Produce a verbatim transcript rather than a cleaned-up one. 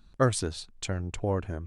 Ursus turned toward him.